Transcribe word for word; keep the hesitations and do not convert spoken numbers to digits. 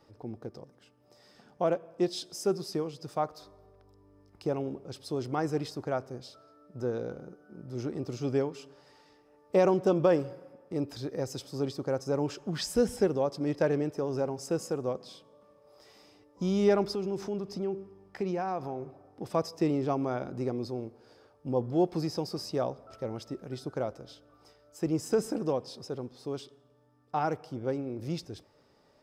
como católicos. Ora, estes saduceus, de facto, que eram as pessoas mais aristocratas de, de, entre os judeus, eram também, entre essas pessoas aristocratas, eram os, os sacerdotes, maioritariamente eles eram sacerdotes, e eram pessoas, no fundo, tinham, criavam o fato de terem já uma, digamos, um, uma boa posição social, porque eram aristocratas, serem sacerdotes, ou seja, pessoas arqui, bem vistas.